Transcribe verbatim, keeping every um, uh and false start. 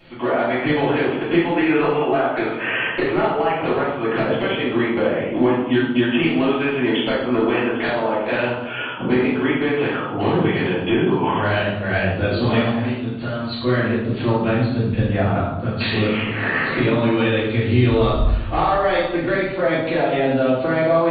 I mean, people people needed a little laugh because it's not like the rest of the country, especially in Green Bay. When your your team loses and you expect them to win, it's kind of like, uh, I mean, in Green Bay, it's like, what are we going to do? Right, right. That's when they all came to Times Square and hit the Phil Benston pinata. That's what, the only way they could heal up. All right, the great Frank Caliendo. Frank, always.